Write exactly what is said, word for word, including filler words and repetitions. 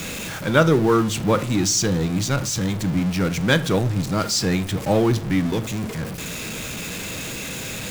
In other words, what he is saying, he's not saying to be judgmental. He's not saying to always be looking at